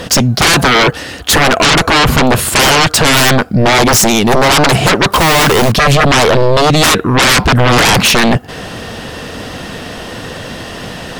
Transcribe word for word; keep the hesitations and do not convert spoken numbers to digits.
together to an article from the Fire Time magazine, and then I'm going to hit record and give you my immediate rapid reaction.